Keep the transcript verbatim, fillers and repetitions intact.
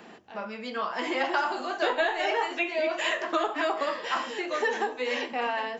but maybe not. Yeah, I'll go to a buffet still. No, no. I'll still go to buffet. Yeah.